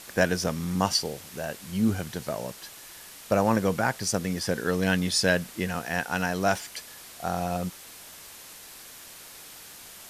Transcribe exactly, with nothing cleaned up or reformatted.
that is a muscle that you have developed. But I want to go back to something you said early on. You said, you know, and, and I left, uh,